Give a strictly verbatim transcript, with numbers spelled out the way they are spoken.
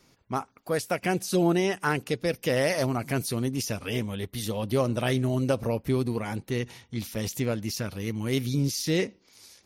Ma questa canzone anche perché è una canzone di Sanremo, l'episodio andrà in onda proprio durante il Festival di Sanremo e vinse